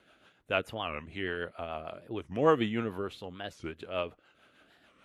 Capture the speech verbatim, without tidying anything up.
That's why I'm here uh, with more of a universal message of